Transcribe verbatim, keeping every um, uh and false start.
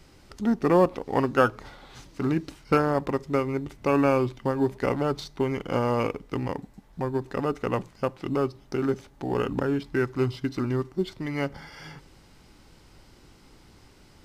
Второй он как слипся, про себя не представляю, что могу сказать, что, э, что могу сказать, когда все обсуждают что-то или спорят. Боюсь, что если учитель не услышит меня,